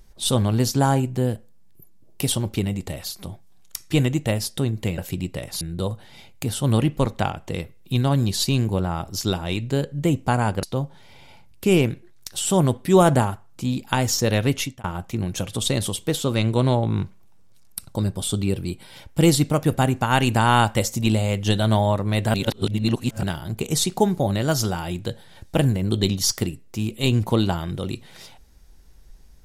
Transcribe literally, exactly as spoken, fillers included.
sono le slide che sono piene di testo. Piene di testo intendo di testo, che sono riportate in ogni singola slide dei paragrafi che sono più adatti a essere recitati in un certo senso. Spesso vengono, come posso dirvi, presi proprio pari pari da testi di legge, da norme, da di anche, e si compone la slide prendendo degli scritti e incollandoli.